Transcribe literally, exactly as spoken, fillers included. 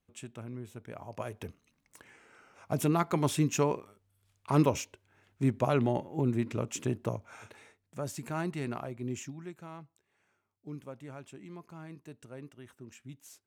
dahin müssen bearbeiten. Also Nackermer sind schon anders wie Balmer und wie Glattstädter. Was die keinen, die haben eine eigene Schule gehabt. Und was die halt schon immer keinen, der Trend Richtung Schweiz.